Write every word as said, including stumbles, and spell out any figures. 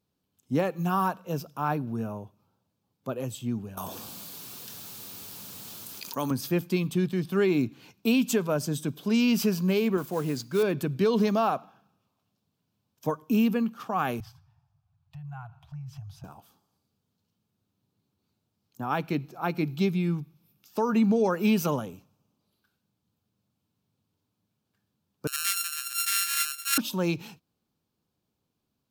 Yet not as I will, but as you will. Romans fifteen, two through three. Each of us is to please his neighbor for his good, to build him up. For even Christ did not please himself. Now, I could, I could give you thirty more easily. But unfortunately,